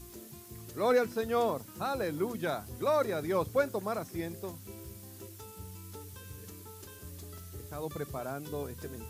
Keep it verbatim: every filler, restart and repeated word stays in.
Gloria al Señor. Aleluya. Gloria a Dios. Pueden tomar asiento. He estado preparando este mensaje.